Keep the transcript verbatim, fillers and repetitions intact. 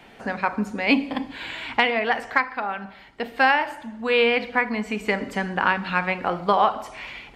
It's never happened to me. Anyway, let's crack on. The first weird pregnancy symptom that I'm having a lot